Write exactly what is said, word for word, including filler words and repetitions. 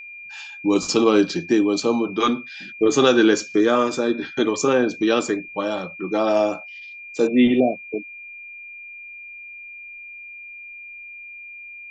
Watson va le traiter. Watson me donne. Watson a de l'expérience. Watson a une expérience incroyable. Le gars, ça dit, il a.